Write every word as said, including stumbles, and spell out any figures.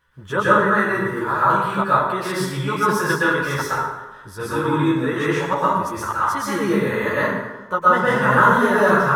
जब मैंने देखा कि आपके सीईओ सिस्टम के साथ जरूरी निर्देश बहुत विस्तार से दिए गए हैं, तब मैं हैरान रह गया था।